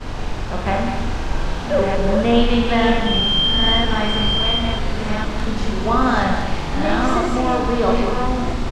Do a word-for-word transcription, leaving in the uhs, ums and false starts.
Okay? And naming them, analyzing when, example, one. Now more real.